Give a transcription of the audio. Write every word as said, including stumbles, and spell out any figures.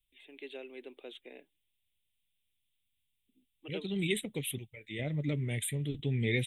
Addiction के जाल में एकदम फंस गए हैं। यार तो मतलब तुम ये सब कब शुरू कर दिया यार? मतलब मैक्सिमम तो तुम मेरे